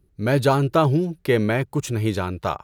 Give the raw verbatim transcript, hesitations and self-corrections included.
میں جانتا ہوں کہ میں کچھ نہیں جانتا۔